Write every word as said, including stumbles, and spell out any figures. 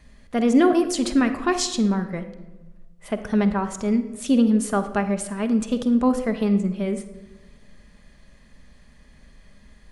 "That is no answer to my question, Margaret," said Clement Austin, seating himself by her side and taking both her hands in his.